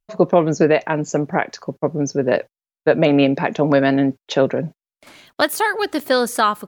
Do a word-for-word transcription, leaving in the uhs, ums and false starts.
problems with it and some practical problems with it that mainly impact on women and children. Let's start with the philosophical